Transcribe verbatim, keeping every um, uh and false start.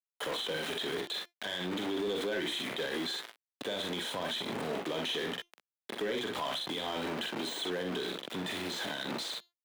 crossed over to it, and within a very few days, without any fighting or bloodshed, the greater part of the island was surrendered into his hands.